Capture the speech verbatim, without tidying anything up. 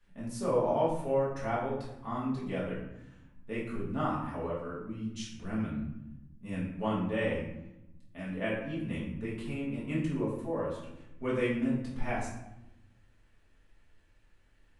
and so all four traveled on together. They could not, however, reach Bremen in one day, and at evening they came into a forest where they meant to pass